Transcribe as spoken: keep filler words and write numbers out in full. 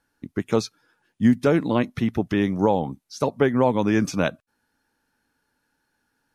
because you don't like people being wrong. Stop being wrong on the internet.